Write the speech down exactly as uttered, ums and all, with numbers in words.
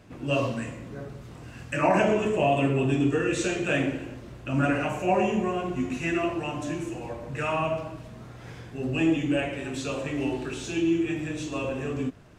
love me. And our Heavenly Father will do the very same thing. No matter how far you run, you cannot run too far. God will win you back to himself. He will pursue you in his love, and he'll do